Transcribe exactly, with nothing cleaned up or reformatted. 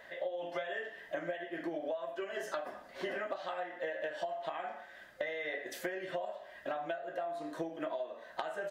all breaded and ready to go. What I've done is I've heated up a high, uh, a hot pan. Uh, it's fairly hot, and I've melted down some coconut oil. As I've